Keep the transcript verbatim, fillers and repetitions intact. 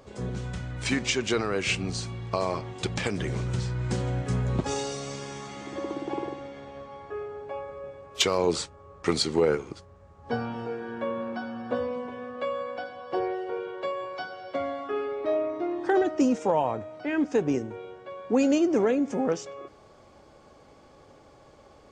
Future generations are depending on us. Charles, Prince of Wales. Kermit the Frog, amphibian. We need the rainforest.